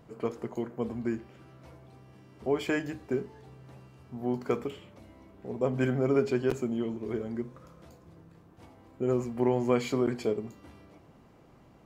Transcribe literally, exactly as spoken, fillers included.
Etrafta korkmadım değil. O şey gitti. Woodcutter. Oradan birimleri de çekersen iyi olur o yangın. Biraz bronzlaştılar içeride.